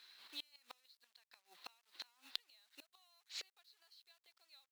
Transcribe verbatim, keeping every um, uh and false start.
Nie, bo jestem taka uparta. Nie, no bo sobie patrzę na świat jako nie